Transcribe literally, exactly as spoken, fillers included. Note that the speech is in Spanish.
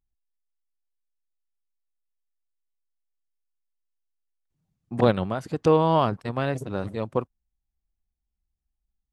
Bueno, más que todo al tema de la instalación por